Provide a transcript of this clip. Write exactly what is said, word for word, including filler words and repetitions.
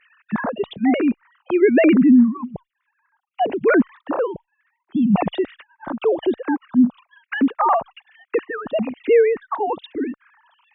Not dismayed, he remained in the room. And worse still, he noticed her daughter's absence and asked if there was any serious cause for it.